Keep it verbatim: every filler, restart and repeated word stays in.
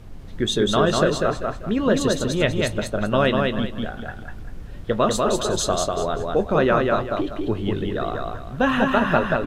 Kysyin naiselta, millaisesta miehestä tämä nainen pitää. Ja vastauksen saatuaan Pokaja pikkuhiljaa, vähän vähältä